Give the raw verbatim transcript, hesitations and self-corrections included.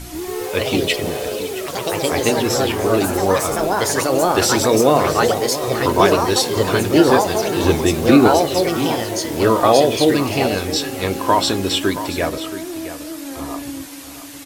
a huge connect. I think, I think this is really more of, this is a law. This is a law. Providing this kind of equipment is a big deal. We're all holding hands and crossing the street together.